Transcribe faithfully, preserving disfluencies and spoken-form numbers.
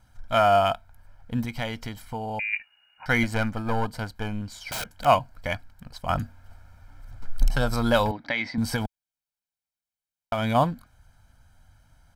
uh, indicated for treason. The Lords has been stripped. Oh, okay, that's fine. So there's a little Dacian civil war going on.